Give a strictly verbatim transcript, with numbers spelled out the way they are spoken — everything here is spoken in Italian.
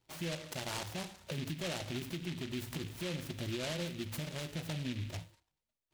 Carafa è intitolato all'Istituto di Istruzione Superiore di Cerreto Sannita.